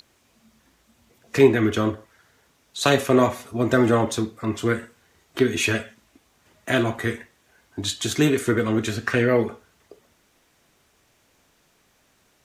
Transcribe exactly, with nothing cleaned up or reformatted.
clean damage on, siphon off one damage on onto, onto it, give it a shake, airlock it, and just, just leave it for a bit longer just to clear out.